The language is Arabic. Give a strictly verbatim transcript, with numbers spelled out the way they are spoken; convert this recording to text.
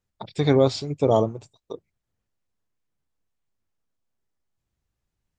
افتكر بقى السنتر على ما تختار.